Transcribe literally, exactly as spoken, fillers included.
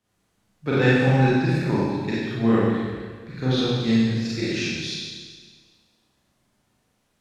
but they found it difficult to get to work because of the investigations.